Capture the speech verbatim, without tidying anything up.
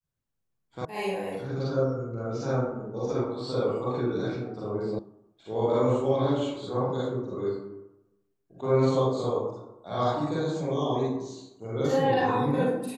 ايوه ايوه. فكرة مثلا إن مثلا البطل القصة يبقى قاتل الأكل من الترابيزة، فهو بقاله أسبوع ما أكلش بس بيحط أكل من الترابيزة وكل الناس تقعد تصوت. أنا أكيد كان حاسس الموضوع عبيط بس في لا المدرسة لا لا، هو بيخلينا.